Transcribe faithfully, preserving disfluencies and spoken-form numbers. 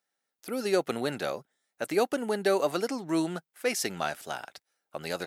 through the open window, at the open window of a little room facing my flat, on the other